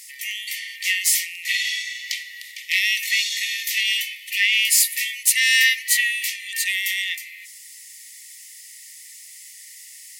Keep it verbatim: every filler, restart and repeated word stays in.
From time to time.